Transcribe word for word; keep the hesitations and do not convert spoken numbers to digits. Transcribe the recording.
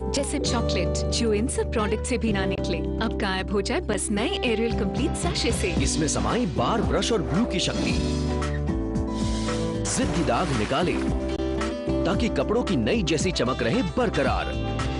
जैसे चॉकलेट जो इन सब प्रोडक्ट से भी ना निकले, अब गायब हो जाए बस नए एरियल कंप्लीट सैशे से। इसमें समाई बार, ब्रश और ग्लू की शक्ति, जिद्दी दाग निकाले ताकि कपड़ों की नई जैसी चमक रहे बरकरार।